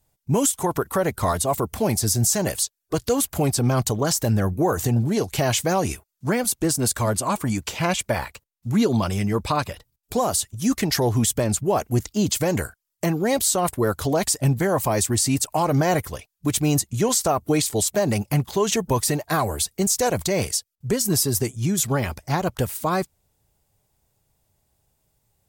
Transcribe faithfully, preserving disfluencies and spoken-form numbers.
Most corporate credit cards offer points as incentives, but those points amount to less than their worth in real cash value. Ramps Business Cards offer you cash back, real money in your pocket. Plus, you control who spends what with each vendor. And Ramps software collects and verifies receipts automatically, which means you'll stop wasteful spending and close your books in hours instead of days. Businesses that use Ramp add up to five